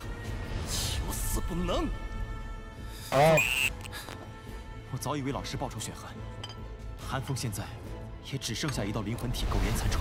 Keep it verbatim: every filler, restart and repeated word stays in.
求死不能！哦，我早已为老师报仇雪恨，寒风现在也只剩下一道灵魂体苟延残喘。